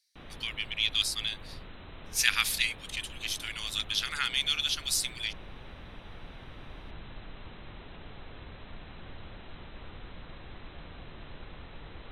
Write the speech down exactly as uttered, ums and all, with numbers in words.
کار می‌بینی یه داستان سه هفته‌ای بود که طول کشید تا اینا آزاد بشن. همه اینا رو داشتن با سیمولیشن.